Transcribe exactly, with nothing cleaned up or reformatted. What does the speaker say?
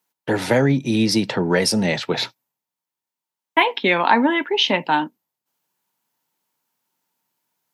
they're very easy to resonate with. Thank you. I really appreciate that.